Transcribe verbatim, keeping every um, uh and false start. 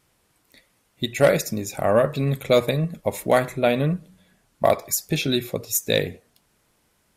He dressed in his Arabian clothing of white linen, bought especially for this day.